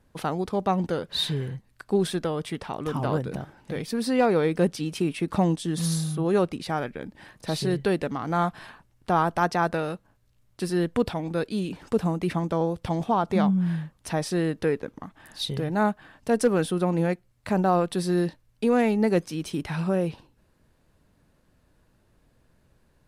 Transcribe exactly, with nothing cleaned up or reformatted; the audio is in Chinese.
反乌托邦的是故事都有去讨论到 的, 的对，是不是要有一个集体去控制所有底下的人、嗯、才是对的嘛？那大大家的就是不同的意不同的地方都同化掉、嗯、才是对的嘛？是对。那在这本书中你会看到，就是因为那个集体它会